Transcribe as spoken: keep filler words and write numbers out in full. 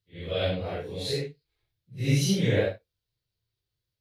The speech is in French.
et vraiment à le prononcer, désigne la